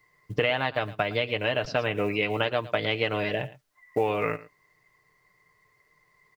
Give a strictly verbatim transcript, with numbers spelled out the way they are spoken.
entré a la campaña que no era, o sea, me logué en una campaña que no era por,